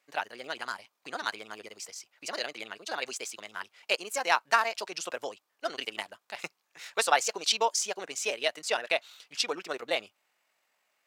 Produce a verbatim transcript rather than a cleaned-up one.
entrate tra gli animali da amare. Qui non amate gli animali, odiate voi stessi. Qui se amate veramente gli animali, cominciate ad amare voi stessi come animali e iniziate a dare ciò che è giusto per voi. Non nutritevi di merda. Questo vale sia come cibo sia come pensieri, eh? Attenzione, perché il cibo è l'ultimo dei problemi.